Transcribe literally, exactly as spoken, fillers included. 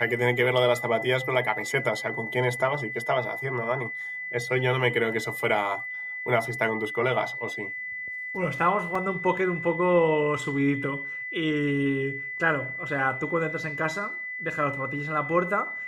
¿qué tiene que ver lo de las zapatillas con la camiseta? O sea, ¿con quién estabas y qué estabas haciendo, Dani? Eso yo no me creo que eso fuera una fiesta con tus colegas, ¿o sí? Bueno, estábamos jugando un póker un poco subidito y claro, o sea, tú cuando entras en casa dejas las zapatillas en la puerta